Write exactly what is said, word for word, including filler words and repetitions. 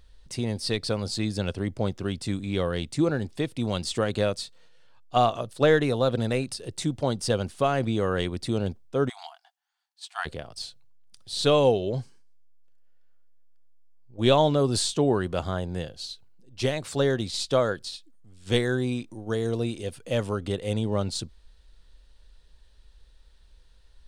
eighteen and six on the season, a three point three two E R A, two hundred fifty-one strikeouts. Uh, Flaherty, eleven and eight, a two point seven five E R A with two hundred thirty-one strikeouts. So, we all know the story behind this. Jack Flaherty starts very rarely, if ever, get any runs.